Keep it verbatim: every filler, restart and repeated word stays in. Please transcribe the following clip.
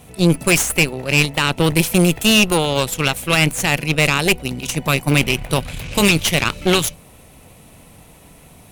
in queste ore. Il dato definitivo sull'affluenza arriverà alle quindici, poi come detto comincerà lo